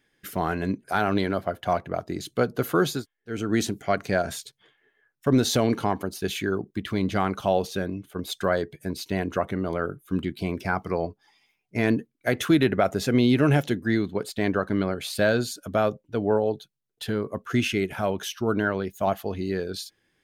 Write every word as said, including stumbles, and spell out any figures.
fun. And I don't even know if I've talked about these, but the first is there's a recent podcast from the S O N conference this year between John Collison from Stripe and Stan Druckenmiller from Duquesne Capital. And I tweeted about this. I mean, you don't have to agree with what Stan Druckenmiller says about the world to appreciate how extraordinarily thoughtful he is.